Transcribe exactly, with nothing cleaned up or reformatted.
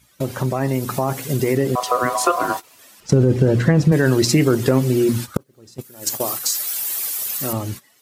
of combining clock and data into root center so that the transmitter and receiver don't need perfectly synchronized clocks. Um,